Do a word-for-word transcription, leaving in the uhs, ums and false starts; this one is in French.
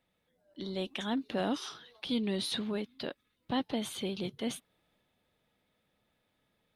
Les grimpeurs qui ne souhaitent pas passer les tests